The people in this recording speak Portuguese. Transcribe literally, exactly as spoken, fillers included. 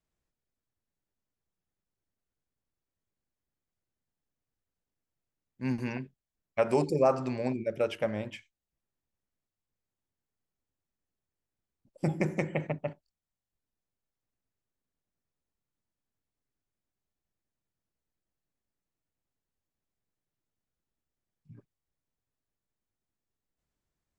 Uhum. É do outro lado do mundo, né, praticamente.